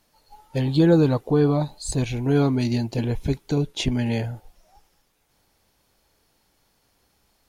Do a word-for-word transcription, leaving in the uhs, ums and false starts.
El hielo de la cueva se renueva mediante el efecto chimenea.